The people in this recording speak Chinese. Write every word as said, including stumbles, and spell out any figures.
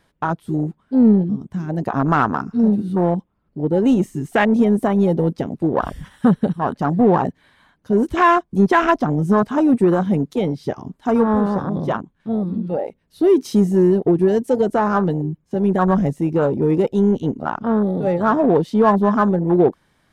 阿朱，嗯，呃、他那个阿嬷嘛，嗯、他就说我的历史三天三夜都讲不完，好讲不完。可是他，你叫他讲的时候，他又觉得很见小，他又不想讲，嗯，对，所以其实我觉得这个在他们生命当中还是一个有一个阴影啦，嗯，对。然后我希望说，他们如果